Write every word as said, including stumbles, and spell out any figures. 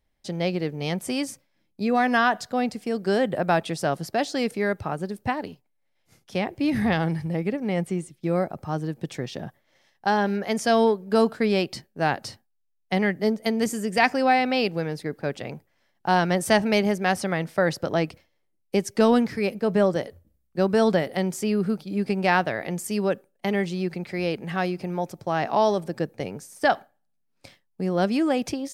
to negative Nancy's, you are not going to feel good about yourself, especially if you're a positive Patty. Can't be around negative Nancy's if you're a positive Patricia. Um, and so go create that. And, and, and this is exactly why I made women's group coaching. Um, and Seth made his mastermind first, but like, it's go and create, go build it, go build it and see who you can gather and see what energy you can create and how you can multiply all of the good things. So we love you, ladies.